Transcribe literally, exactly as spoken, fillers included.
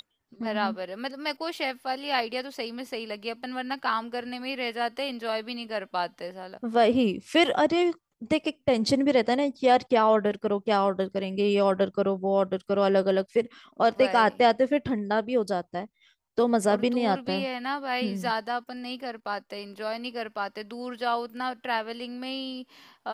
हम्म। बराबर है। मतलब मेरे को शेफ वाली आइडिया तो सही में सही लगी, अपन वरना काम करने में ही रह जाते, एंजॉय भी नहीं कर पाते साला। वही फिर अरे देख एक टेंशन भी रहता है ना कि यार क्या ऑर्डर करो, क्या ऑर्डर करेंगे, ये ऑर्डर करो वो ऑर्डर करो अलग अलग फिर। और देख आते वही। आते फिर ठंडा भी हो जाता है तो मजा और भी नहीं दूर आता भी है। है ना भाई, हम्म। ज्यादा अपन नहीं कर पाते, एंजॉय नहीं कर पाते, दूर जाओ उतना ट्रैवलिंग में ही